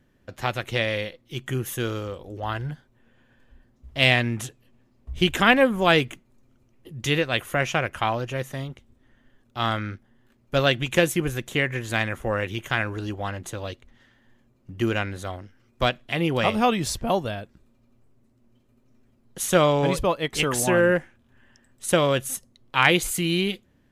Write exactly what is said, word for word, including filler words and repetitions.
Tatake Ikusu one. And he kind of, like, did it, like, fresh out of college, I think. Um, but, like, because he was the character designer for it, he kind of really wanted to, like, do it on his own. But anyway. How the hell do you spell that? So. How do you spell Ixer one? So it's I C